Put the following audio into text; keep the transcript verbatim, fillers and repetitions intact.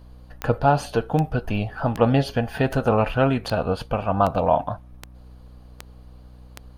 Capaç de competir amb la més ben feta de les realitzades per la mà de l'home.